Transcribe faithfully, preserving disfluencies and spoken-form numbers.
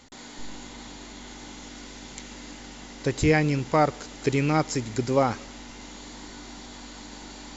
татьянин парк тринадцать к два